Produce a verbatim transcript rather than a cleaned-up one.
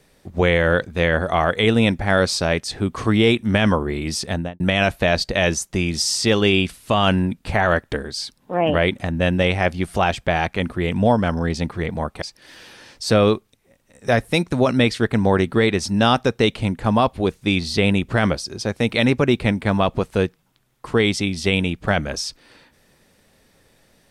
where there are alien parasites who create memories and then manifest as these silly, fun characters. Right. Right. And then they have you flash back and create more memories and create more characters. So I think that what makes Rick and Morty great is not that they can come up with these zany premises. I think anybody can come up with a crazy, zany premise.